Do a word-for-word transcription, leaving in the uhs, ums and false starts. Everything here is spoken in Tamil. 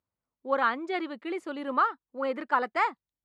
ஒரு அஞ்சறிவு கிளி சொல்லிருமா உன் எதிர்காலத்த?